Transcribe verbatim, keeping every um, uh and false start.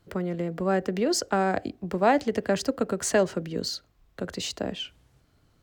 Поняли, бывает абьюз, а бывает ли такая штука, как self-abuse? Как ты считаешь?